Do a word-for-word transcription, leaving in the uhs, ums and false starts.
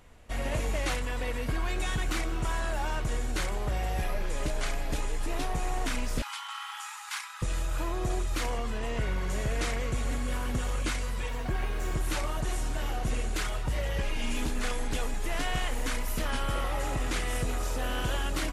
Now baby, you ain't gotta give my love in no way. Please home for me. And I know you've been waiting for this loving all day. You know your daddy's home anytime.